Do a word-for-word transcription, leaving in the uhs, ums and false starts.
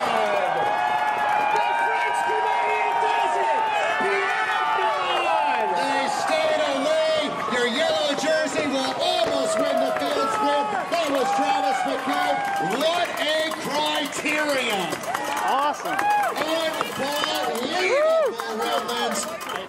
French Canadian does it! Biathlon! They stayed away. Your yellow jersey will almost win the field sprint. That was Travis McCabe. What a criterion! Awesome. Unbelievable, Redlands.